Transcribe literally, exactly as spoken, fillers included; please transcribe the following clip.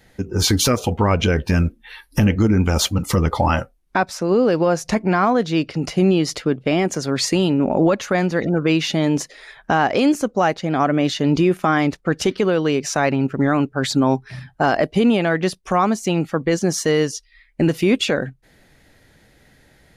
a successful project and, and a good investment for the client. Absolutely. Well, as technology continues to advance, as we're seeing, what trends or innovations uh, in supply chain automation do you find particularly exciting from your own personal uh, opinion, or just promising for businesses in the future?